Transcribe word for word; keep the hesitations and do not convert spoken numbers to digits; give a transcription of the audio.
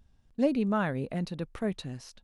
Lady Myrie entered a protest.